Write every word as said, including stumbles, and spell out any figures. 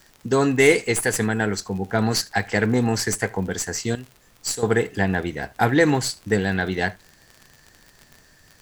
donde esta semana los convocamos a que armemos esta conversación sobre la Navidad. Hablemos de la Navidad.